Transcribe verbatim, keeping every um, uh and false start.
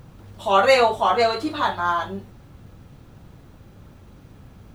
ขอเร็วขอเร็วที่ผ่านมา